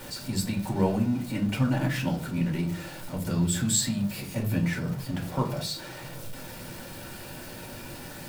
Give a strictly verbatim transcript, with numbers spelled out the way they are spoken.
is the growing international community of those who seek adventure and purpose.